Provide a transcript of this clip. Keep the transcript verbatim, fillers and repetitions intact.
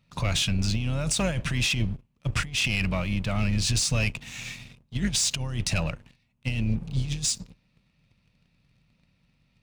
questions. You know, that's what I appreciate appreciate about you, Donnie, is just like, you're a storyteller, and you just